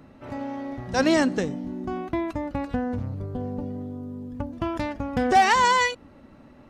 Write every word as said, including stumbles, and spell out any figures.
Teniente. Ten